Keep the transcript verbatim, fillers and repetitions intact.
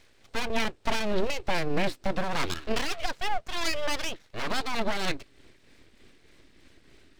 España transmite en este programa. Radio Centro en Madrid. Lavado igual.